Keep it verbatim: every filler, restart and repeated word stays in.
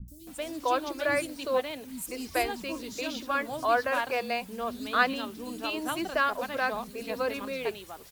Scotch-Brite soap dispensing dish one order केलें आनी तीन दिसां उपरांत डिलिव्हरी मेळ्ळी.